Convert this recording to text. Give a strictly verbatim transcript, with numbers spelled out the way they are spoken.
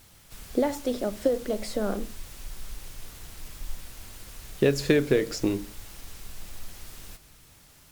Lass dich auf Philplex hören. Jetzt Philplexen.